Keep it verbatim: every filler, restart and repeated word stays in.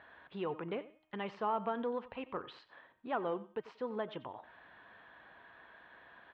He opened it, and I saw a bundle of papers, yellowed but still legible.